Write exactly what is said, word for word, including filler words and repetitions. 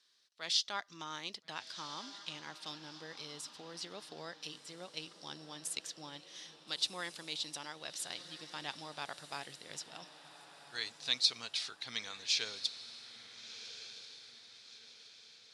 fresh start mind dot com, and our phone number is four oh four, eight oh eight, one one six one. Much more information is on our website. You can find out more about our providers there as well. Great. Thanks so much for coming on the show. It's